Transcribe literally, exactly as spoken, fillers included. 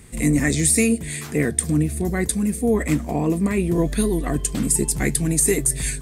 And as you see, they are twenty-four by twenty-four, and all of my Euro pillows are twenty-six by twenty-six.